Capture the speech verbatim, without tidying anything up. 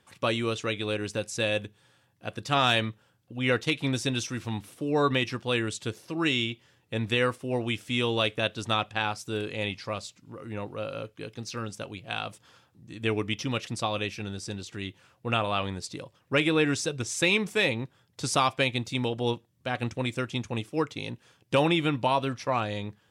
by U S regulators that said at the time, we are taking this industry from four major players to three, and therefore we feel like that does not pass the antitrust, you know, uh, concerns that we have. There would be too much consolidation in this industry. We're not allowing this deal. Regulators said the same thing to SoftBank and T-Mobile back in twenty thirteen, twenty fourteen. Don't even bother trying